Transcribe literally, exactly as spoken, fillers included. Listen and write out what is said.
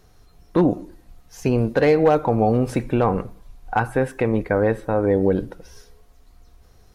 Tú, sin tregua como un ciclón, haces que mi cabeza dé vueltas.